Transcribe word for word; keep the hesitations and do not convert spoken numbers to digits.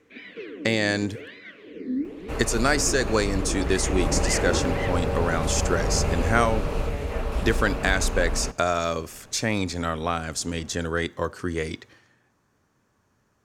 And it's a nice segue into this week's discussion point around stress and how different aspects of change in our lives may generate or create